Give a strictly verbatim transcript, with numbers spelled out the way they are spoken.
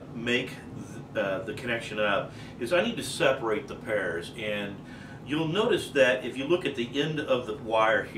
make uh, the connection up is I need to separate the pairs, and you'll notice that if you look at the end of the wire